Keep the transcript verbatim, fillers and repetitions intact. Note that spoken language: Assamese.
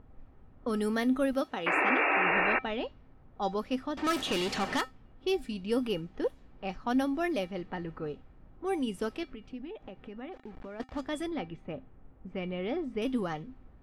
অনুমান কৰিব পাৰিছানে কি হ'ব পাৰে? অৱশেষত মই খেলি থকা সেই ভিডিঅ' গেমটোত এশ নম্বৰ লেভেল পালোগৈ। মোৰ নিজকে পৃথিৱীৰ একেবাৰে ওপৰত থকা যেন লাগিছে। General Z one.